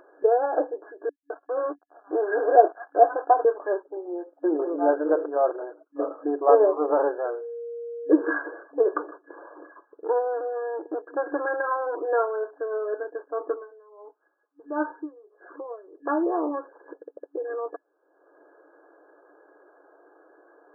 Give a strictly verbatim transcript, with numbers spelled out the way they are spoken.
a substituição dos brancos. Essa parte é corretinha. Sim, mas ainda pior, não é? Temos que ir lá todas arranjadas. E, e portanto também não, não, essa natação também não. Já fiz, foi. Vai, elas ainda não